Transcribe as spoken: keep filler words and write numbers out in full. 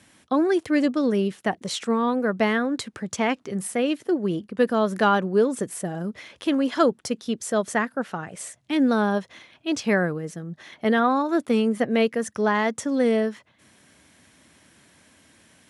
only through the belief that the strong are bound to protect and save the weak because God wills it so, can we hope to keep self-sacrifice and love and heroism and all the things that make us glad to live